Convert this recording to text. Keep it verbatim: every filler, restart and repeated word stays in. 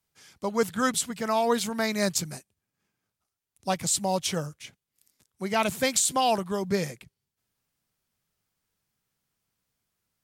But with groups, we can always remain intimate, like a small church. We got to think small to grow big.